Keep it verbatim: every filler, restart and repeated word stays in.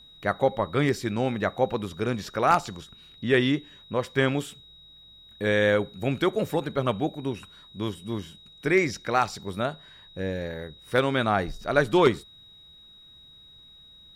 que a Copa ganha esse nome de a Copa dos Grandes Clássicos, e aí nós temos, é, vamos ter o confronto em Pernambuco dos, dos, dos três clássicos, né, é, fenomenais, aliás, dois.